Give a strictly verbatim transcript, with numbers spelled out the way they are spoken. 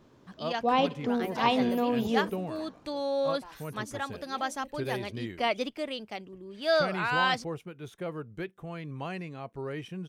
Iya, White putus. I know you. Putus. Masa rambut tengah basah pun jangan ikat. Jadi keringkan dulu ya. Chinese law enforcement discovered Bitcoin mining operations